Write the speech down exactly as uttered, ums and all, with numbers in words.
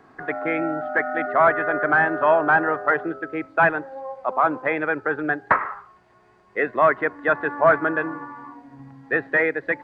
The king strictly charges and commands all manner of persons to keep silence upon pain of imprisonment. His Lordship Justice Horsmanden, this day the sixth